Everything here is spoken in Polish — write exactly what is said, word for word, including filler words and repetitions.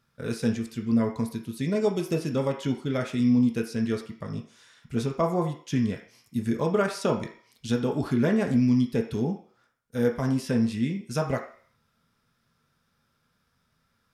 sędziów Trybunału Konstytucyjnego, by zdecydować, czy uchyla się immunitet sędziowski pani profesor Pawłowicz, czy nie. I wyobraź sobie, że do uchylenia immunitetu pani sędzi zabrakło